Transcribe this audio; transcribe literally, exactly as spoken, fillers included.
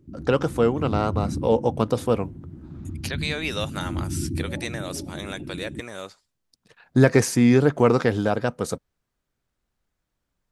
Creo que fue uno nada más. ¿O, o cuántos fueron? Creo que yo vi dos nada más. Creo que tiene dos. En la actualidad tiene dos. La que sí recuerdo que es larga, pues